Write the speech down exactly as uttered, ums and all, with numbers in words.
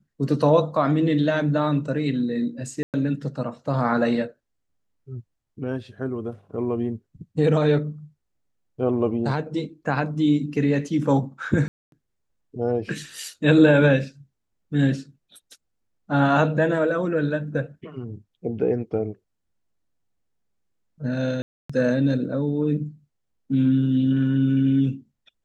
وتتوقع مين اللاعب ده عن طريق ال- الأسئلة اللي أنت طرحتها عليا. ماشي، حلو ده، يلا بينا. إيه رأيك؟ يلا بينا. تحدي تحدي كرياتيف أهو. ماشي. يلا يا باشا. ماشي. آه، هبدأ أنا الأول ولا أنت؟ ابدأ انت. آه، أبدأ أنا الأول. مم،